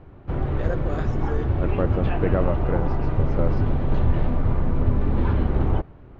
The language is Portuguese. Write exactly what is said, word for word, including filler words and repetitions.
Era quarto, né? Era quarto, acho que pegava a França se passasse.